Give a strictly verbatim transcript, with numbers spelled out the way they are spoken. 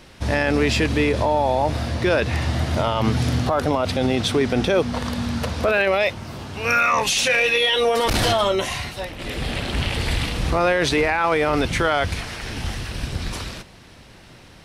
and we should be all good. Um, parking lot's gonna need sweeping too. But anyway, I'll show you the end when I'm done. Thank you. Well, there's the alley on the truck.